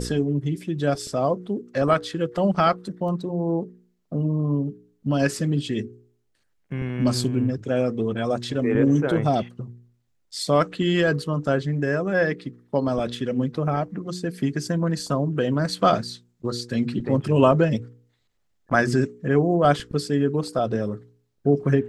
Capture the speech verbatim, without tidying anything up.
ser um rifle de assalto, ela atira tão rápido quanto um, uma S M G, uma Hum, submetralhadora. Ela atira muito interessante. rápido. Só que a desvantagem dela é que, como ela atira muito rápido, você fica sem munição bem mais fácil. Você tem que Entendi. controlar bem. Mas eu acho que você ia gostar dela. Pouco